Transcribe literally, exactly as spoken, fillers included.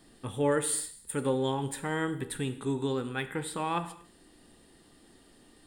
a horse for the long term between Google and Microsoft.